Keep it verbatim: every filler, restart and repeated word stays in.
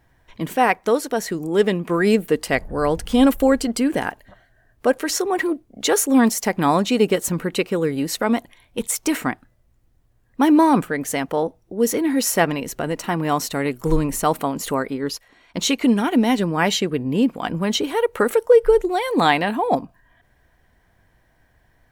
In fact, those of us who live and breathe the tech world can't afford to do that. But for someone who just learns technology to get some particular use from it, it's different. My mom, for example, was in her seventies by the time we all started gluing cell phones to our ears, and she could not imagine why she would need one when she had a perfectly good landline at home.